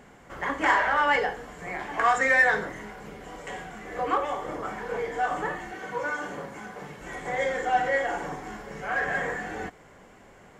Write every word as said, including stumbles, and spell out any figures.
Gracias, vamos a bailar. Venga, vamos a seguir bailando. ¿Cómo? Esa era.